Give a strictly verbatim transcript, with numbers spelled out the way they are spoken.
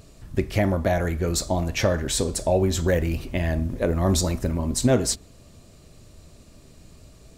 the camera battery goes on the charger, so it's always ready and at an arm's length in a moment's notice.